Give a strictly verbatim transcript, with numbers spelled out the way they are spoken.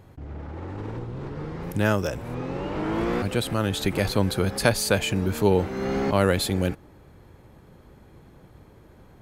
Now then, I just managed to get onto a test session before iRacing went